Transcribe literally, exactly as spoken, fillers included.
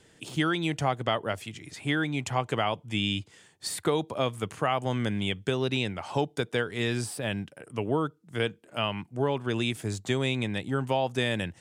Hearing you talk about refugees, hearing you talk about the scope of the problem and the ability and the hope that there is and the work that um, World Relief is doing and that you're involved in, and